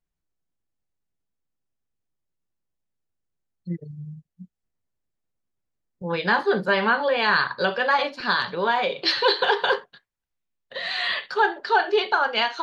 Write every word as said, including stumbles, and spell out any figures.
อืมโอ้ยน่าสนใจมากเลยอ่ะแล้วก็น่าอิจฉาด้วย คนคนที่ตอนเนี้ยเข